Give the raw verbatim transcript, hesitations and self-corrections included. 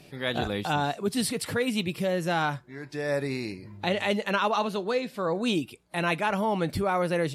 Congratulations. Uh, uh, which is, it's crazy because, uh, your daddy. I, I, and I, I was away for a week and I got home and two hours later,